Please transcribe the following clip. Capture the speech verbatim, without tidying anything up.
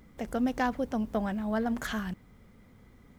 แต่ก็ไม่กล้าพูดตรงๆนะว่ารำคาญ